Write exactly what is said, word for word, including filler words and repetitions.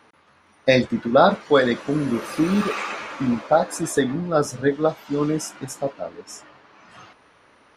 El titular puede conducir un taxi según las regulaciones estatales.